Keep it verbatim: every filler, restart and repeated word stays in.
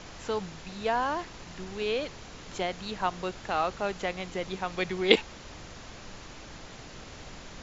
So biar duit jadi hamba kau, kau jangan jadi hamba duit.